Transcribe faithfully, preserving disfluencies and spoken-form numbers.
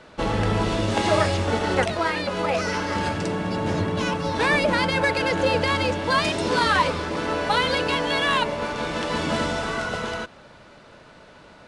George, they're flying the plane. Hurry, honey, we're gonna see Daddy's plane fly! Finally getting it up!